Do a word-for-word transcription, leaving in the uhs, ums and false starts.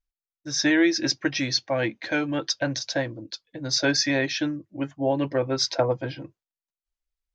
The series is produced by KoMut Entertainment in association with Warner Brothers Television.